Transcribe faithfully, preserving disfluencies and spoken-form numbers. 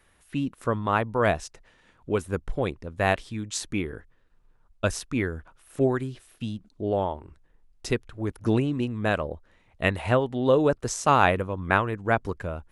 feet from my breast was the point of that huge spear, a spear forty feet long, tipped with gleaming metal, and held low at the side of a mounted replica